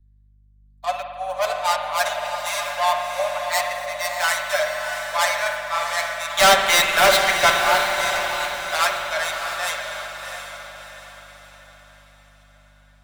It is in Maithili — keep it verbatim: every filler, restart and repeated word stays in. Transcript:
अल्कोहल आधारित जेल व होम हैंड सैनिटाइजर वायरस आ बैक्टीरिया के नष्ट करबाक लेल काज करैत छै।